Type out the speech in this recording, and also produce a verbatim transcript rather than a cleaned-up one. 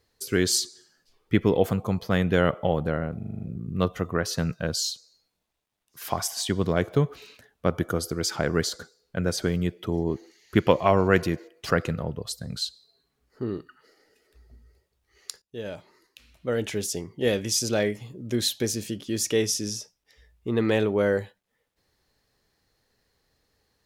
industries, people often complain they're, oh, they're not progressing as fast as you would like to, but because there is high risk. And that's where you need to, people are already tracking all those things. Hmm. Yeah, very interesting. Yeah, this is like those specific use cases in M L where